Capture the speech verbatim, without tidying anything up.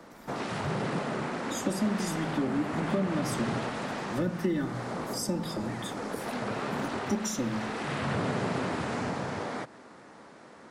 soixante-dix-huit rue Antoine Masson, vingt et un, cent trente, Auxonne